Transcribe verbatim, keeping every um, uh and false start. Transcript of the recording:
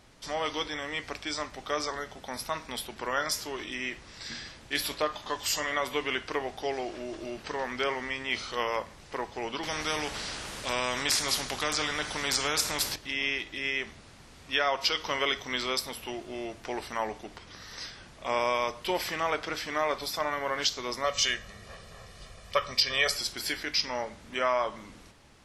Ove godine mi Partizan pokazali neku konstantnost u prvenstvu i isto tako kako su oni nas dobili prvo kolo u, u prvom delu, mi njih prvo kolo u drugom delu. Mislim da smo pokazali neku neizvesnost i, i ja očekujem veliku neizvesnost u, u polufinalu kupa. To finale, prefinale, to stvarno ne mora ništa da znači. Takmičenje jeste specifično. Ja